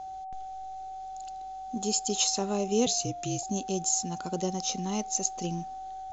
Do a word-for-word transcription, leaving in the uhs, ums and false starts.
десятичасовая версия песни эдисона когда начинается стрим